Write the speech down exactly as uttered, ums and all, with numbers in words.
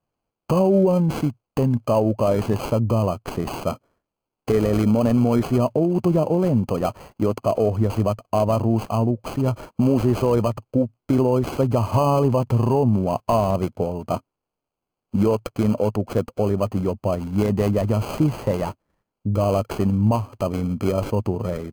Kauan sitten kaukaisessa galaksissa eleli monenmoisia outoja olentoja, jotka ohjasivat avaruusaluksia, musisoivat kuppiloissa ja haalivat romua aavikolta. Jotkin otukset olivat jopa jedejä ja sisejä, galaksin mahtavimpia sotureita.